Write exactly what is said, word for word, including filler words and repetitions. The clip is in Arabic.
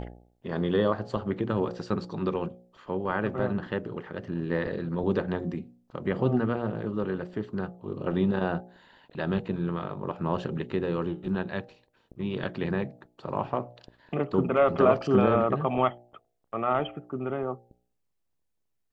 يعني ليا واحد صاحبي كده هو اساسا اسكندراني، فهو عارف بقى اه. المخابئ والحاجات ال- الموجوده هناك دي، فبياخدنا اه. بقى يفضل يلففنا ويورينا الاماكن اللي ما ما رحناهاش قبل كده، يورينا الاكل. في اكل هناك بصراحه. طب اسكندريه في انت رحت الاكل اسكندريه قبل كده؟ رقم واحد. انا عايش في اسكندريه.